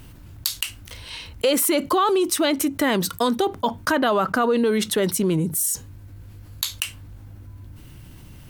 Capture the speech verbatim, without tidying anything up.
Ese call me twenty times on top Okada waka wey no reach twenty minutes.